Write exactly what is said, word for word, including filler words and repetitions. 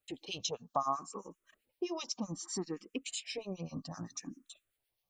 to teach at Basel. He was considered extremely intelligent.